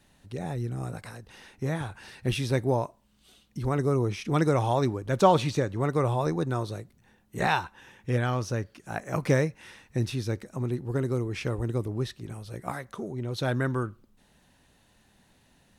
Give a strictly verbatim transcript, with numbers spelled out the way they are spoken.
Yeah, you know, like, I, yeah. And she's like, well, you want to go to a, you want to go to Hollywood? That's all she said. You want to go to Hollywood? And I was like, yeah. And I was like, I, okay. And she's like, I'm gonna, we're gonna go to a show. We're gonna go to the Whiskey. And I was like, all right, cool. You know, so I remember